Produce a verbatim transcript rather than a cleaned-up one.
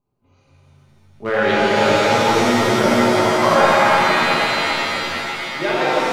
Where is